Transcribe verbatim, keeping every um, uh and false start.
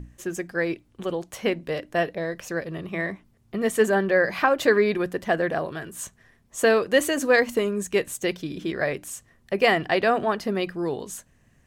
This is a great little tidbit that Eric's written in here. And this is under How to Read with the Tethered Elements. So this is where things get sticky, he writes. Again, I don't want to make rules.